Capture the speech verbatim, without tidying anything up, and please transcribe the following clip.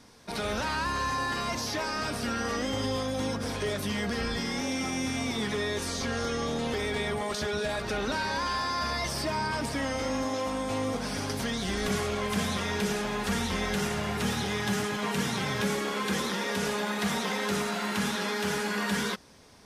The light shine through if you believe it's true. Baby, won't you let the light shine through for you, for you, for you, for you, for you, for you, for you, for you, for you.